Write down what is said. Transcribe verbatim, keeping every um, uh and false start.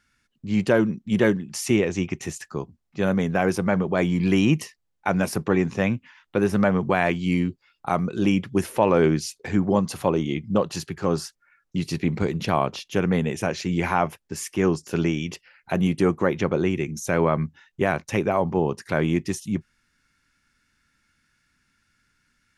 you don't you don't see it as egotistical. Do you know what I mean? There is a moment where you lead, and that's a brilliant thing. But there's a moment where you um, lead with followers who want to follow you, not just because you've just been put in charge. Do you know what I mean? It's actually you have the skills to lead, and you do a great job at leading. So um, yeah, take that on board, Chloe. You just you.